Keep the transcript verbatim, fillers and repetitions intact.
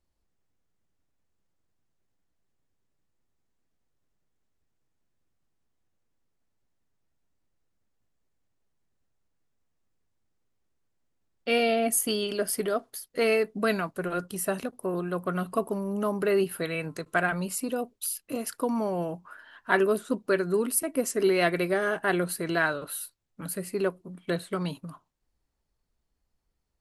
Eh, sí, los sirops, eh, bueno, pero quizás lo, co- lo conozco con un nombre diferente. Para mí sirops es como algo súper dulce que se le agrega a los helados. No sé si lo, es lo mismo.